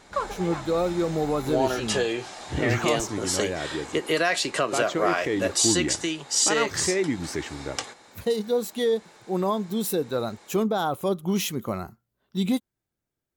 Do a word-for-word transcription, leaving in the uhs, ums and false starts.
چون دار یا مواظبشون. راست میگی آقای عبیدی. It actually comes out right. That's sixty-six. منم خیلی دوستشون دارم. پیداست که اونا هم دوست دارن چون به حرفات گوش میکنن. دیگه